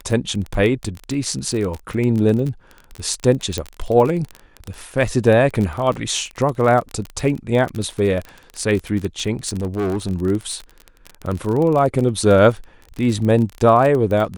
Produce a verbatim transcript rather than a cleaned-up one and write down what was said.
attention paid to decency or clean linen. The stench is appalling. The fetid air can hardly struggle out to taint the atmosphere, save through the chinks in the walls and roofs. And for all I can observe, these men die without